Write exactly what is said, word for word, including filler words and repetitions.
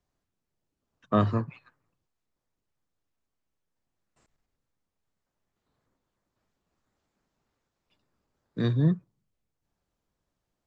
Ajá. Ujú.